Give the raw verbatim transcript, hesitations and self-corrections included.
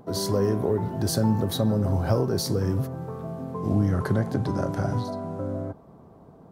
A slave or descendant of someone who held a slave, we are connected to that past.